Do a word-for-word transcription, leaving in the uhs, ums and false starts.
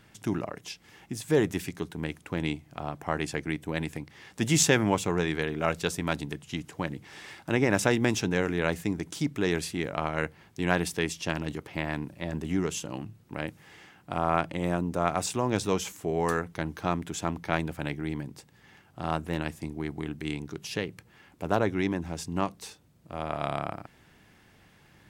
It's too large. It's very difficult to make twenty uh, parties agree to anything. The G seven was already very large. Just imagine the G twenty. And again, as I mentioned earlier, I think the key players here are the United States, China, Japan, and the Eurozone, right? Uh, and uh, as long as those four can come to some kind of an agreement, uh, then I think we will be in good shape. But that agreement has not uh,